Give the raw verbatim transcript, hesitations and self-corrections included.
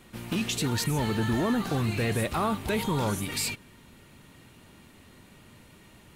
Ikšķiles novada dome un B B A tehnoloģijas.